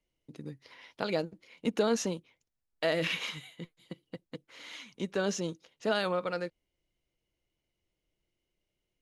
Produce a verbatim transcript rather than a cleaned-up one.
Entendeu? Tá ligado? Então, assim, é... Então, assim, sei lá, é uma parada